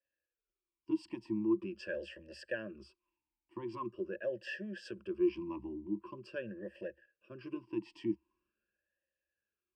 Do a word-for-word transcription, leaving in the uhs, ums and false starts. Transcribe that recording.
This gets you more details from the scans. For example, the L two subdivision level will contain roughly one hundred thirty-two